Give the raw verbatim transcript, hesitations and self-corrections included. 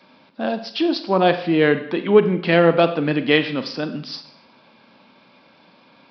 That's just what I feared, that you wouldn't care about the mitigation of sentence.